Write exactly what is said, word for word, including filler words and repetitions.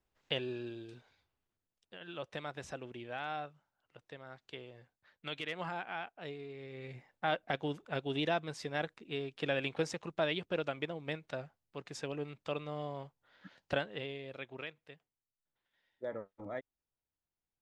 el, los temas de salubridad, los temas que no queremos a- a- eh, a- acu- acudir a mencionar que, que la delincuencia es culpa de ellos, pero también aumenta porque se vuelve un entorno tra- eh, recurrente. Claro, hay